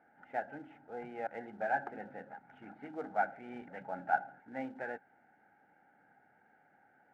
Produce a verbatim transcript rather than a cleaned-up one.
și atunci îi eliberați rețeta și sigur va fi decontat. Ne interesează